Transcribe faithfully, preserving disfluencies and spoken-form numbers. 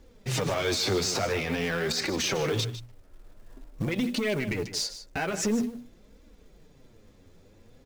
For those who are studying in the area of skill shortage. Medicare rebates. அரசின்